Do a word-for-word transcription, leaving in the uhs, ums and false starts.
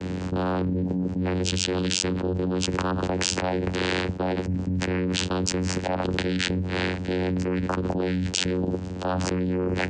Um, not necessarily simple, there was a complex side of very responsive application and very quick way to offer your